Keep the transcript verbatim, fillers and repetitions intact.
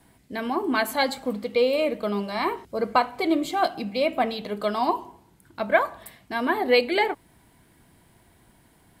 நம்ம மசாஜ் கொடுத்துட்டே இருக்கணுங்க. ஒரு பத்து நிமிஷம் இப்படியே பண்ணிட்டு இருக்கணும். அப்புறம் நம்ம ரெகுலர்